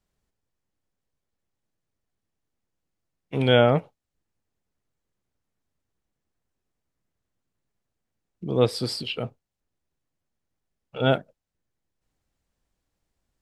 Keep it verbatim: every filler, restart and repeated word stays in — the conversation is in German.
Ja, rassistischer. Ja,